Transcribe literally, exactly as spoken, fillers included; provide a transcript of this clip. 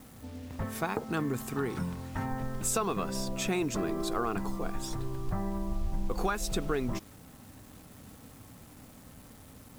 Fact number three. Some of us, changelings, are on a quest. A quest to bring